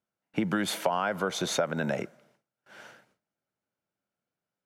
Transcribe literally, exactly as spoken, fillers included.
Hebrews five, verses seven and eight.